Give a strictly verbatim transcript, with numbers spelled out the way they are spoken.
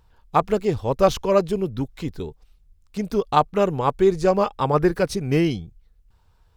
আপনাকে হতাশ করার জন্য দুঃখিত, কিন্তু আপনার মাপের জামা আমাদের কাছে নেই।